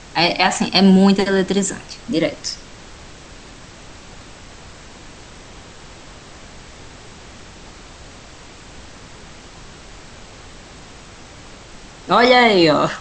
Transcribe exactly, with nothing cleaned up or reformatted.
É, é assim, é muito eletrizante, direto. Olha aí, ó.